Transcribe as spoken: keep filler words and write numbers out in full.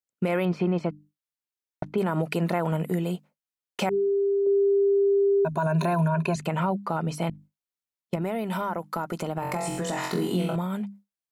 Maryn siniset tinamukin reunan yli. Palan reunaan kesken haukkaamisen, ja Maryn haarukkaa pitelevä käsi pysähtyi ilmaan.